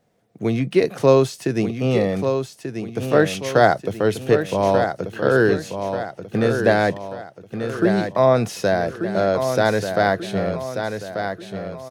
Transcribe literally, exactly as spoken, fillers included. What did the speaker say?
When you get close to the end, close to the, the first trap, the first pitfall occurs, and is that pre-onset of satisfaction, satisfaction.